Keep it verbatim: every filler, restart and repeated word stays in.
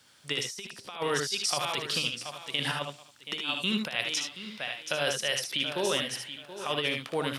the six powers of the king and how they impact us as people and how they're important